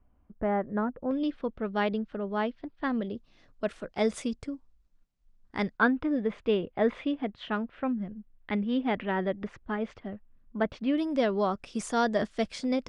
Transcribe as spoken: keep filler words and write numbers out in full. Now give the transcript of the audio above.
pair not only for providing for a wife and family, but for Elsie too. And until this day, Elsie had shrunk from him, and he had rather despised her. But during their walk, he saw the affectionate